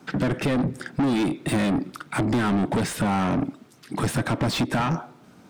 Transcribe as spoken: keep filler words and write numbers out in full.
perché noi eh, abbiamo questa, questa capacità